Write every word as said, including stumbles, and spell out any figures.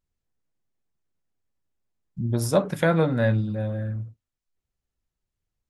بالظبط فعلا ال-